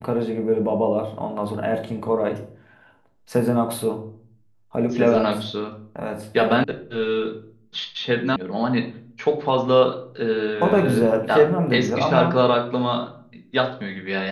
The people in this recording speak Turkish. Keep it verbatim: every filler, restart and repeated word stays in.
Karaca gibi böyle babalar. Ondan sonra Erkin Koray, Sezen Aksu, Haluk Sezen Levent. Aksu. Evet. Ya ben de e, Şebnem diyorum ama hani çok fazla O da e, güzel. ya Şebnem de güzel eski ama şarkılar aklıma yatmıyor gibi ya.